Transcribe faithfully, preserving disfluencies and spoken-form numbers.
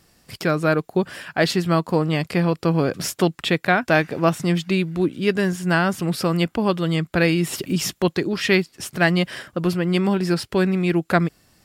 chytila za ruku a išli sme okolo nejakého toho stĺpčeka, tak vlastne vždy jeden z nás musel nepohodlne prejsť, ísť po tej ušej strane, lebo sme nemohli so spojenými rukami